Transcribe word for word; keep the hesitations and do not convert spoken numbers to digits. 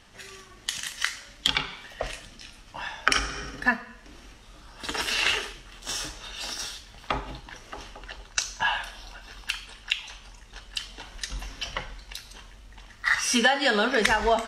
看，洗干净，冷水下锅。